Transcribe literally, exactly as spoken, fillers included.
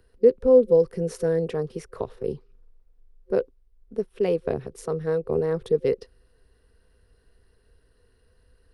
Luitpold Wolkenstein drank his coffee, but the flavour had somehow gone out of it.